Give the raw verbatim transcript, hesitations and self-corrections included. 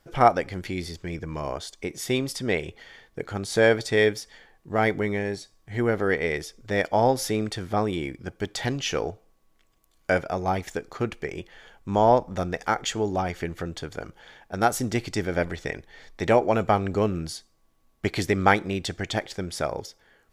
The part that confuses me the most, it seems to me that Conservatives, right-wingers, whoever it is, they all seem to value the potential of a life that could be more than the actual life in front of them. And that's indicative of everything. They don't want to ban guns because they might need to protect themselves.